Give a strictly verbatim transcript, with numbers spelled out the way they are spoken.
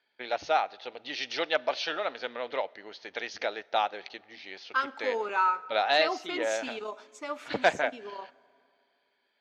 rilassato, insomma, dieci giorni a Barcellona mi sembrano troppi queste tre scallettate, perché tu dici che sono tutte... Ancora, allora, sei eh, offensivo, sì, eh. sei offensivo.